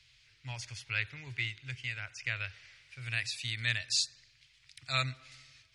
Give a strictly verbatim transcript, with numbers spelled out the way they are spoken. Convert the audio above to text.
Mark's Gospel open. We'll be looking at that together for the next few minutes. Um,